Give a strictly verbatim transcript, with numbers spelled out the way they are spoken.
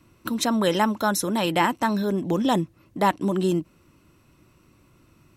không trăm mười lăm con số này đã tăng hơn bốn lần, đạt một nghìn